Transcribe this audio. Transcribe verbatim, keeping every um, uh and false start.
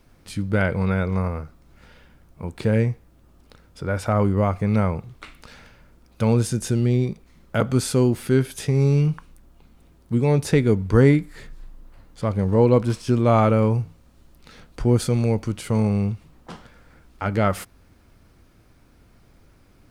Get you back on that line. Okay? So that's how we rocking out. Don't Listen to Me, episode fifteen. We're going to take a break so I can roll up this gelato, pour some more Patron. I got